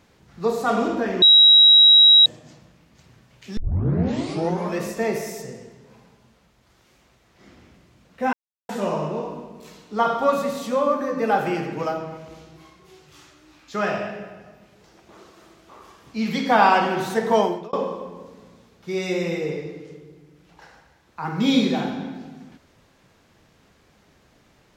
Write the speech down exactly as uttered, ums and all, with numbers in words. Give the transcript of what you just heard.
Lo saluta in sono le stesse. Cambia solo la posizione della virgola. Cioè, il vicario, il secondo, che ammira